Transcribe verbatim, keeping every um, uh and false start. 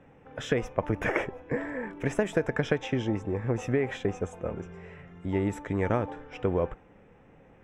шесть попыток. Представь, что это кошачьи жизни. У тебя их шесть осталось. Я искренне рад, что вы...